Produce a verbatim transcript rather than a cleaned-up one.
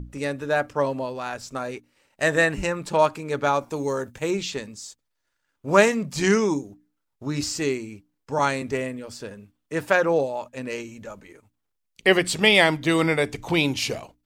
the end of that promo last night, and then him talking about the word patience. When do we see Bryan Danielson, if at all, in A E W? If it's me, I'm doing it at the Queen show.